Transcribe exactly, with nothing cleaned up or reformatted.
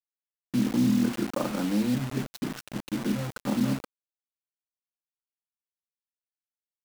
In unmittelbarer Nähe hierzu steht die Villa Carnap.